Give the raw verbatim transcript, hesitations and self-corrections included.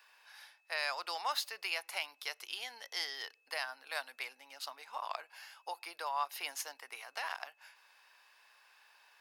Och då måste det tänket in i den lönebildningen som vi har. Och idag finns inte det där.